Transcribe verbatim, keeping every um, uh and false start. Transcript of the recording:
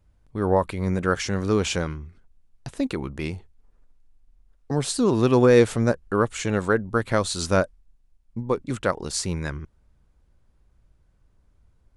We were walking in the direction of Lewisham. I think it would be. And we're still a little way from that eruption of red brick houses that... but you've doubtless seen them.